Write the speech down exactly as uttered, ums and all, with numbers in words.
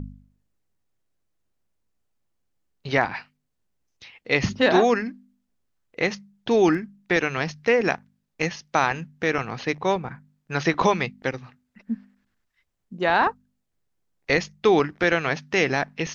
Ya, es Ya. tul, es tul, pero no es tela. Es pan, pero no se coma. No se come, perdón. Ya. Es tul, pero no es tela. Es